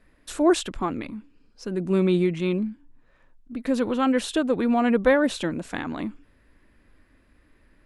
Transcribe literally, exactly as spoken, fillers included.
"It's forced upon me," said the gloomy Eugene, "because it was understood that we wanted a barrister in the family."